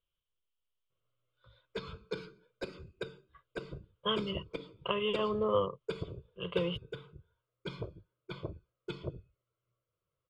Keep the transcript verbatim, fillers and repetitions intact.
Ah, mira, había uno, el que viste.